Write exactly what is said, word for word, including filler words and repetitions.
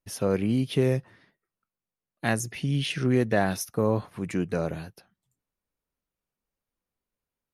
انحصاری که از پیش روی دستگاه وجود دارد